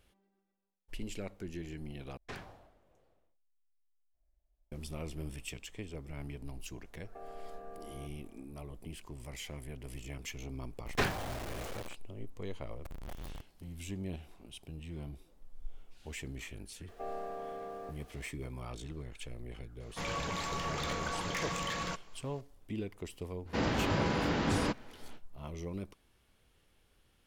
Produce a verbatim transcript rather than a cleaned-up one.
Pięć lat powiedzieli, że mi nie da. Znalazłem wycieczkę i zabrałem jedną córkę i na lotnisku w Warszawie dowiedziałem się, że mam paszport. No i pojechałem. I w Rzymie spędziłem osiem miesięcy. Nie prosiłem o azyl, bo ja chciałem jechać do Australii. Co bilet kosztował, a żonę